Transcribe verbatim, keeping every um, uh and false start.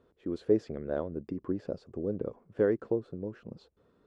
She was facing him now in the deep recess of the window, very close and motionless.